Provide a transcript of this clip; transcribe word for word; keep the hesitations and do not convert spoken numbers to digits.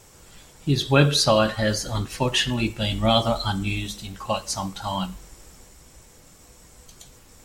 His website has unfortunately been rather unused in quite some time.